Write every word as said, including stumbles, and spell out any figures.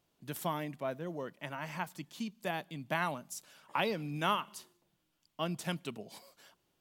defined by their work, and I have to keep that in balance. I am not untemptable.